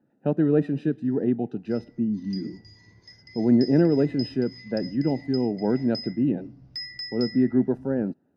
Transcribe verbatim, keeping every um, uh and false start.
Healthy relationships, you were able to just be you. But when you're in a relationship that you don't feel worthy enough to be in, whether it be a group of friends,